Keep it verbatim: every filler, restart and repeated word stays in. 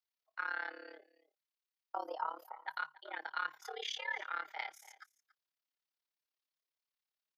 Um, oh, the office. The, you know, the office. So we share an office.